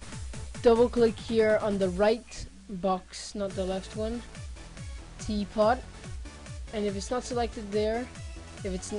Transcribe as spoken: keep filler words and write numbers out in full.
double click here on the right box, not the left one, teapot, and if it's not selected there, if it's